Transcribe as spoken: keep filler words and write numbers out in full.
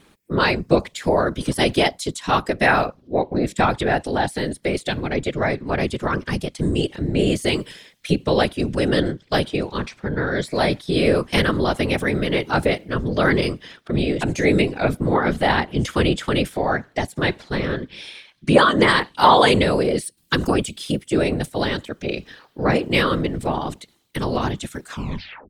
my book tour, because I get to talk about what we've talked about, the lessons based on what I did right and what I did wrong. I get to meet amazing people like you, women like you, entrepreneurs like you, and I'm loving every minute of it, and I'm learning from you. I'm dreaming of more of that in twenty twenty-four. That's my plan. Beyond that, all I know is I'm going to keep doing the philanthropy. Right now, I'm involved in a lot of different causes.